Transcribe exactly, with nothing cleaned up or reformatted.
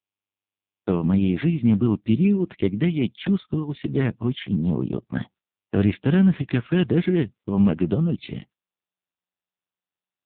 В моей жизни был период, когда я чувствовал себя очень неуютно. В ресторанах и кафе, даже в Макдональдсе.